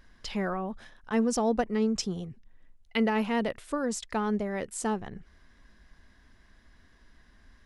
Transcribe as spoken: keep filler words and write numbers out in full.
Terrell, I was all but nineteen, and I had at first gone there at seven.